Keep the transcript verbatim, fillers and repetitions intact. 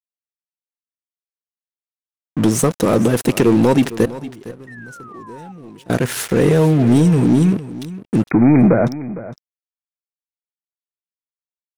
بالظبط، وقعد بقى يفتكر الماضي بتاعه، بيقابل الناس القدام ومش عارف ريا ومين ومين ومين، انتوا مين بقى؟